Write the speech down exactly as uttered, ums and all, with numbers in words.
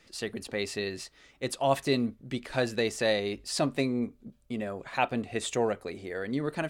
sacred spaces, it's often because they say something, you know, happened historically here. And you were kind of